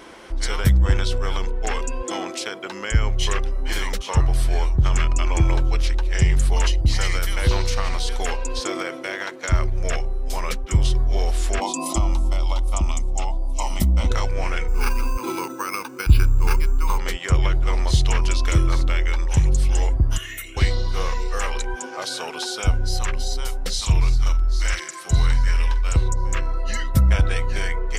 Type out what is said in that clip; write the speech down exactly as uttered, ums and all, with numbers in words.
Tell that grain is real important. Don't check the mail, bro. You didn't call before coming. I don't know what you came for. Sell that bag, I'm trying to score. Sell that bag, I got more. Wanna deuce or a four. I'm fat like I'm uncore. Call me back, I want it. Pull up right up at your door. Call me up like I'm a store. Just got done banging on the floor. Wake up early. I sold a seven. Sold a seven. Sold a couple back before it hit eleven. You got that good